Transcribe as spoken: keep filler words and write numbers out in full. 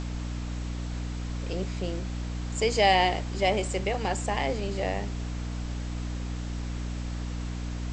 Enfim. Você já, já recebeu massagem? Já?